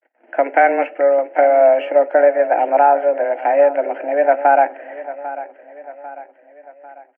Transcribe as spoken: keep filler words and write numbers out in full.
کمپاین موږ شروع کړی دی د امراضو د وقایې د مخنیوي لپاره